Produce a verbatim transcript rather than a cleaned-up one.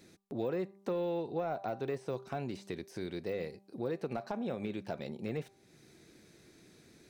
ウォレットはアドレスを管理しているツールで、ウォレットの中身を見るために エヌエフティー